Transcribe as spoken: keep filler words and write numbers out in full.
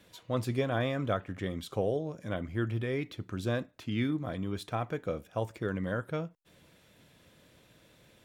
Once again, I am Doctor James Cole, and I'm here today to present to you my newest topic of healthcare in America.